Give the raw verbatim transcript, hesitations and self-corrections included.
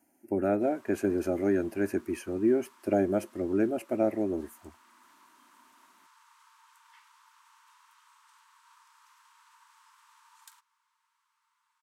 La temporada, que se desarrolla en trece episodios, trae más problemas para Rodolfo.